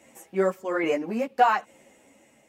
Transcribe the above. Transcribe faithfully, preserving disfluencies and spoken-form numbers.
you're Floridian. We got